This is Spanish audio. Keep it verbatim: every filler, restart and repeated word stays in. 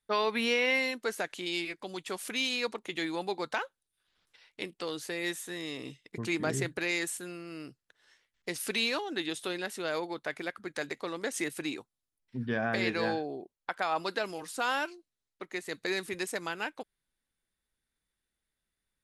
Todo bien, pues aquí con mucho frío porque yo vivo en Bogotá, entonces eh, el Ok, clima siempre es, mm, es frío, donde yo estoy en la ciudad de Bogotá, que es la capital de Colombia, sí es frío, ya, ya, ya. pero acabamos de almorzar porque siempre en fin de semana